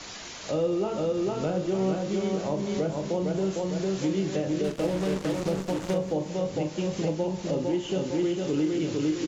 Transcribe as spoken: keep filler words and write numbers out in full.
A large majority of respondents believe that the government is responsible for making Singapore a racial-free community.